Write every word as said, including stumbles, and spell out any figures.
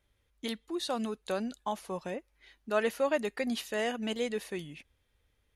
Il pousse en automne en forêt, dans les forêts de conifères mêlées de feuillus.